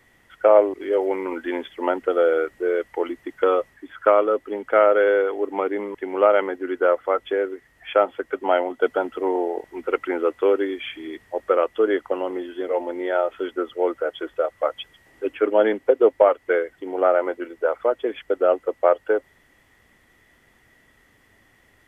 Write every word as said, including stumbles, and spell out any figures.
fiscal e unul din instrumentele de politică fiscală prin care urmărim stimularea mediului de afaceri, șanse cât mai multe pentru întreprinzătorii și operatorii economici din România să-și dezvolte aceste afaceri. Deci urmărim pe de o parte stimularea mediului de afaceri și pe de altă parte